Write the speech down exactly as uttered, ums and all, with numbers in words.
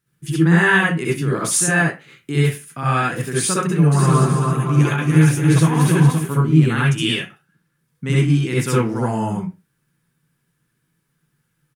if you're mad, if you're upset, if uh, if there's something going on, like the, there's, there's often for me an idea. Maybe it's a wrong